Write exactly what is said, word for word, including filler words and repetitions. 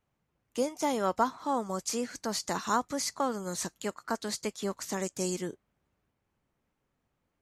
現在はバッハをモチーフとしたハープシコードの作曲家として記憶されている。